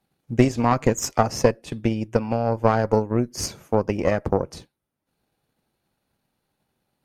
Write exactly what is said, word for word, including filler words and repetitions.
These markets are said to be the more viable routes for the airport.